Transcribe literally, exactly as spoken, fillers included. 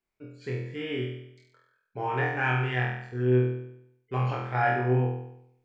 สิ่งที่หมอแนะนำเนี่ยคือลองผ่อนคลายดู